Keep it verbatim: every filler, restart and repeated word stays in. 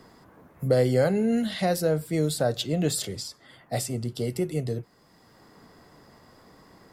Bayonne has a few such industries, as indicated in the